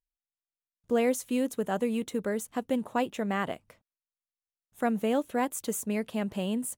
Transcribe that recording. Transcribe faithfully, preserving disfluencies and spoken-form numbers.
Blair's feuds with other YouTubers have been quite dramatic. From veil threats to smear campaigns,